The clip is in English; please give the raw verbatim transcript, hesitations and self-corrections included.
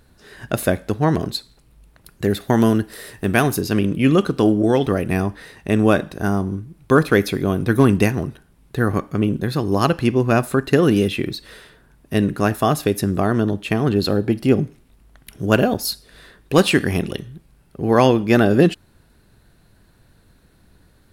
affect the hormones. There's hormone imbalances. I mean, you look at the world right now and what um, birth rates are going, they're going down. There, I mean, there's a lot of people who have fertility issues, and glyphosate's environmental challenges are a big deal. What else? Blood sugar handling. We're all going to eventually